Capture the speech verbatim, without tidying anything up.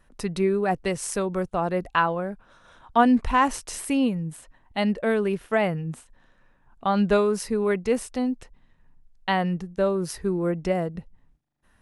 to do at this sober-thoughted hour, on past scenes and early friends, on those who were distant and those who were dead.